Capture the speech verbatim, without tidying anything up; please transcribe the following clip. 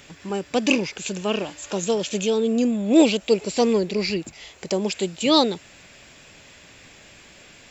Моя подружка со двора сказала, что Диана не может только со мной дружить, потому что Диана